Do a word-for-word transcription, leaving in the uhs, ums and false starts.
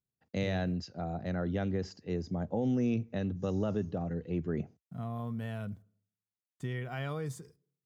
And uh, and our youngest is my only and beloved daughter, Avery. Oh, man. Dude, I always